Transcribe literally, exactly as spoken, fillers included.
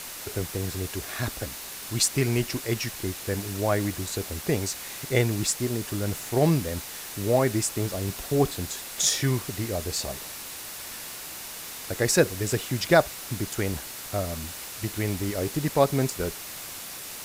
certain things need to happen. We still need to educate them why we do certain things, and we still need to learn from them why these things are important to the other side. Like I said, there's a huge gap between um, between the I T departments, the